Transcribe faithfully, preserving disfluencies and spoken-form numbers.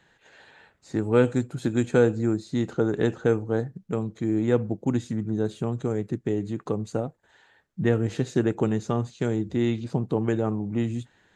C'est vrai que tout ce que tu as dit aussi est très, est très vrai. Donc, euh, il y a beaucoup de civilisations qui ont été perdues comme ça, des richesses et des connaissances qui ont été, qui sont tombées dans l'oubli